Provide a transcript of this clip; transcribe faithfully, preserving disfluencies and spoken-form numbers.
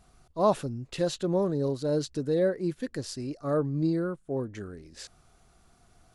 Often, testimonials as to their efficacy are mere forgeries.